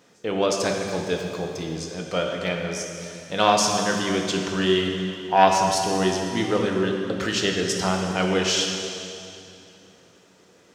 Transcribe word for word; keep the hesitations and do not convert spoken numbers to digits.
It was technical difficulties, but again, it was an awesome interview with Jabri, awesome stories. We really re- appreciated his time, and I wish